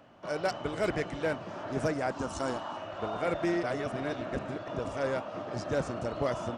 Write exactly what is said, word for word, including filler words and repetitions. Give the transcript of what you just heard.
لا بالغربي كلان يضيع الدفخايه بالغربي تعيط نادي الدفخايه ازداف تربوع الثم